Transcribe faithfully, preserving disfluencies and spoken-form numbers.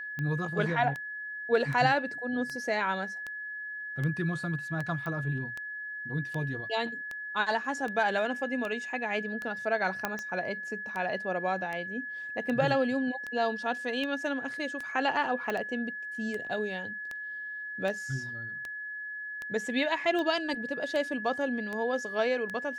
الموضوع فظيع والحلقة بجد. انت والحلقة بتكون نص ساعة مثلا. طب انت مثلا بتسمعي كام حلقه في اليوم لو انت فاضيه بقى؟ يعني على حسب بقى، لو انا فاضي موريش حاجة عادي ممكن اتفرج على خمس حلقات ست حلقات ورا بعض عادي. لكن بقى لو اليوم نازلة ومش عارفة ايه مثلا اخري اشوف حلقة او حلقتين بالكتير قوي يعني. بس ايوه ايوه. بس بيبقى حلو بقى انك بتبقى شايف البطل من وهو صغير، والبطل